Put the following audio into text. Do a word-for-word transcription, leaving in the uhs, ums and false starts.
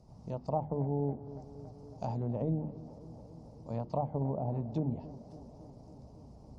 يطرحه أهل العلم ويطرحه أهل الدنيا.